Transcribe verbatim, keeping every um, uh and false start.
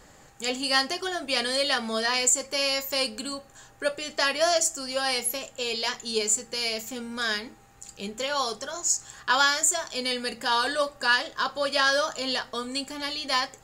El gigante colombiano de la moda S T F Group, propietario de Estudio F, Ela y S T F Man, entre otros, avanza en el mercado local apoyado en la omnicanalidad